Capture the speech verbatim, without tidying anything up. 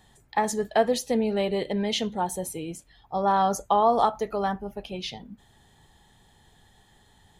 as with other stimulated emission processes, allows all optical amplification.